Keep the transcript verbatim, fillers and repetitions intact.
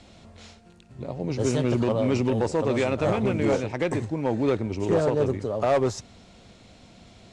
لا هو مش مش, مش بالبساطه دي. انا اتمنى ان يعني الحاجات دي تكون موجوده لكن مش بالبساطه دي. اه بس